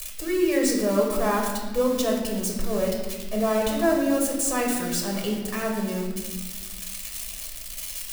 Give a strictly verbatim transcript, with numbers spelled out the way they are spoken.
Three years ago, Kraft, Bill Judkins, a poet, and I took our meals at Cypher's on eighth Avenue.